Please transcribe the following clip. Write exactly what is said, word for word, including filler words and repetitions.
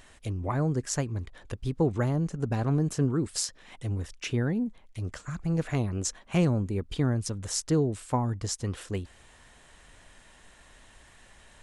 In wild excitement, the people ran to the battlements and roofs, and with cheering and clapping of hands hailed the appearance of the still far distant fleet.